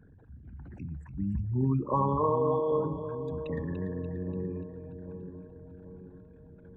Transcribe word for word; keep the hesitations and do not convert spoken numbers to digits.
If we hold on together.